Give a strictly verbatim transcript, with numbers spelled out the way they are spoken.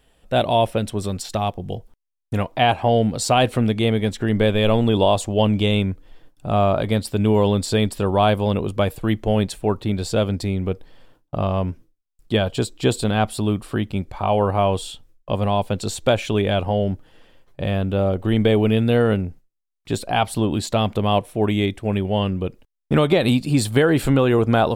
that offense was unstoppable. You know, at home, aside from the game against Green Bay, they had only lost one game uh, against the New Orleans Saints, their rival, and it was by three points, fourteen to seventeen. But um, yeah, just just an absolute freaking powerhouse of an offense, especially at home. And uh, Green Bay went in there and just absolutely stomped them out forty-eight twenty-one. But, you know, again, he, he's very familiar with Matt